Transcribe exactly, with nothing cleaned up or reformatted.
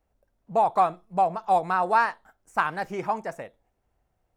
บอกก่อนบอกมาออกมาว่าสามนาทีห้องจะเสร็จ